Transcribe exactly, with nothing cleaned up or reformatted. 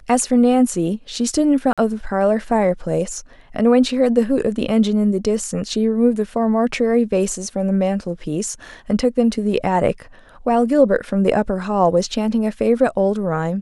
As for Nancy, she stood in front of the parlor fireplace, and when she heard the hoot of the engine in the distance, she removed the four mortuary vases from the mantelpiece and took them to the attic, while Gilbert from the upper hall was chanting a favorite old rhyme,